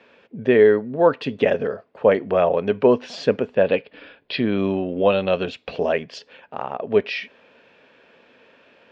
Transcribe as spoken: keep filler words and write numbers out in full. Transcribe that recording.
they work together quite well, and they're both sympathetic to one another's plights, uh, which